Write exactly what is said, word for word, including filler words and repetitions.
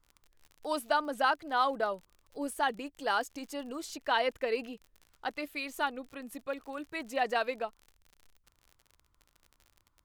ਉਸ ਦਾ ਮਜ਼ਾਕ ਨਾ ਉਡਾਓ। ਉਹ ਸਾਡੀ ਕਲਾਸ ਟੀਚਰ ਨੂੰ ਸ਼ਿਕਾਇਤ ਕਰੇਗੀ ਅਤੇ ਫਿਰ ਸਾਨੂੰ ਪ੍ਰਿੰਸੀਪਲ ਕੋਲ ਭੇਜਿਆ ਜਾਵੇਗਾ।